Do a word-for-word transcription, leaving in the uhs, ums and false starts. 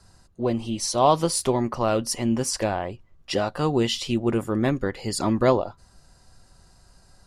When he saw the storm clouds in the sky, Jaka wished he would have remembered his umbrella.